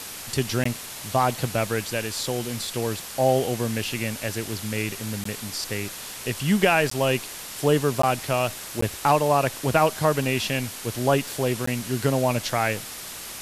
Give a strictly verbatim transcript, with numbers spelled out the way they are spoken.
ready-to-drink vodka beverage that is sold in stores all over Michigan as it was made in the Mitten State. If you guys like flavored vodka without a lot of without carbonation, with light flavoring, you're going to want to try it.